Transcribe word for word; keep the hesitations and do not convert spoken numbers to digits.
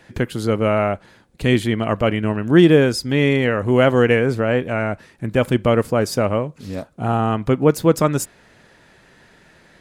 pictures of uh, occasionally our buddy Norman Reedus, me, or whoever it is, right? Uh, and definitely Butterfly Soho. Yeah. Um, but what's what's on this?